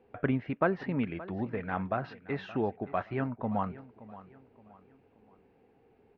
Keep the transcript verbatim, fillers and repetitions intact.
La principal similitud en ambas es su ocupación como antónimo.